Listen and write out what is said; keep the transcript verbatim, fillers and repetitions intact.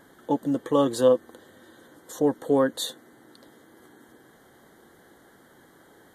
open the plugs up, four ports.